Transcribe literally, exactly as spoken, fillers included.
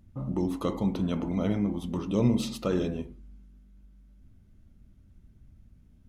был в каком-то необыкновенно возбужденном состоянии.